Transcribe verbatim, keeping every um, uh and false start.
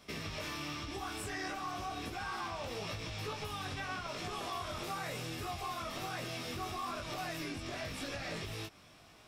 What's it all about? Come on now, come on and play, come on and play, come on and play these games today.